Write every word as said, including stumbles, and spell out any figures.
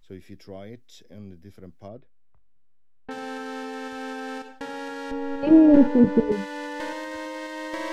So if you try it on a different pad.